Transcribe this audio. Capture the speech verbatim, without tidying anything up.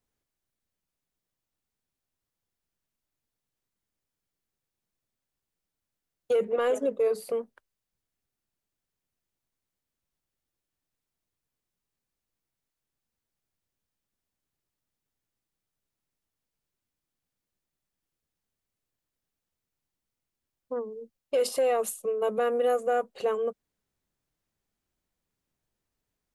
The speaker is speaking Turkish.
Yetmez mi diyorsun? Hı. Ya şey aslında ben biraz daha planlı